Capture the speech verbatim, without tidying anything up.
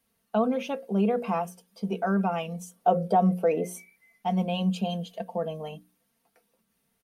Ownership later passed to the Irvines of Dumfries, and the name changed accordingly.